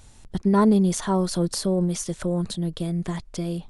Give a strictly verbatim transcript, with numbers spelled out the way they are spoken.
But none in his household saw Mister Thornton again that day.